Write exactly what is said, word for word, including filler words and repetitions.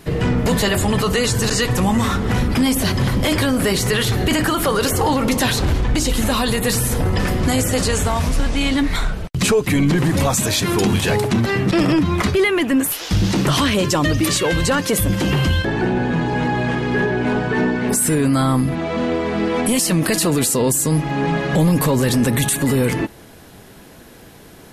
Bu telefonu da değiştirecektim ama neyse, ekranı değiştirir, bir de kılıf alırız, olur biter. Bir şekilde hallederiz. Neyse, cezamızı ödeyelim. Çok ünlü bir pasta şefi olacak. Bilemediniz. Daha heyecanlı bir iş olacağı kesin. Sığınağım. Yaşım kaç olursa olsun onun kollarında güç buluyorum.